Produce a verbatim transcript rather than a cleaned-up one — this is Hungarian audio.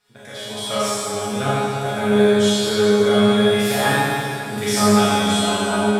Most azt mondom, és viszont nem is mondom.